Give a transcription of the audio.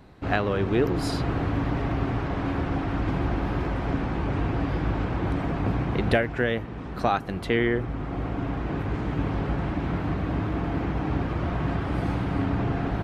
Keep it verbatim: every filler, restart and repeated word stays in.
Alloy wheels. A dark gray cloth interior.